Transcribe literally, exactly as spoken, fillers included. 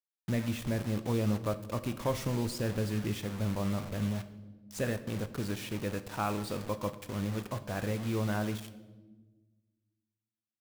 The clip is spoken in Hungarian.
Megismernél olyanokat, akik hasonló szerveződésekben vannak benne. Szeretnéd a közösségedet hálózatba kapcsolni, hogy akár regionális,